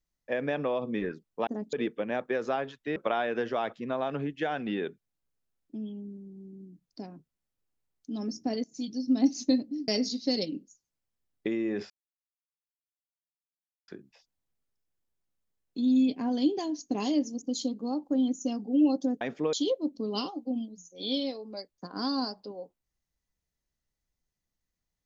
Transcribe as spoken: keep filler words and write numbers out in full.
é menor mesmo, lá em Floripa, né? Apesar de ter Praia da Joaquina lá no Rio de Janeiro. Hum, tá. Nomes parecidos, mas lugares diferentes. Isso. E além das praias, você chegou a conhecer algum outro atrativo por lá? Algum museu, mercado?